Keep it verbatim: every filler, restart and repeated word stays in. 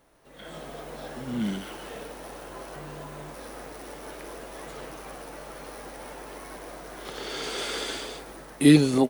Hmm. إذ